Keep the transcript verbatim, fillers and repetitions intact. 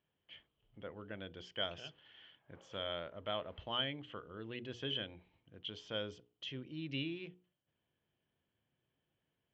that we're going to discuss. Okay. It's uh, about applying for early decision. It just says to E D.